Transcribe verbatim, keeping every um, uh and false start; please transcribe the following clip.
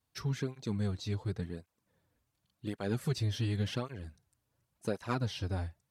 出生就没有机会的人。李白的父亲是一个商人，在他的时代，